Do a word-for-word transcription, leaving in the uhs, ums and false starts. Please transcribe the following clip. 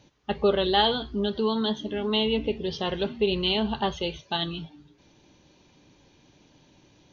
Acorralado, no tuvo más remedio que cruzar los Pirineos hacia Hispania.